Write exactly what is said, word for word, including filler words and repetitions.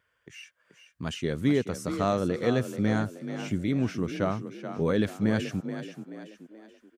מה שיביא את השכר ל-אלף מאה שבעים ושלוש או אלף מאה שמונים.